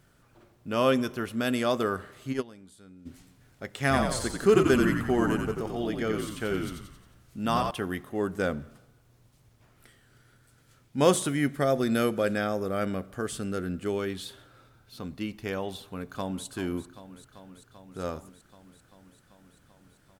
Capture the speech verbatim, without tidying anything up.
knowing that there's many other healings and accounts that could have been recorded, but the Holy Ghost chose not to record them. Most of you probably know by now that I'm a person that enjoys some details when it comes to the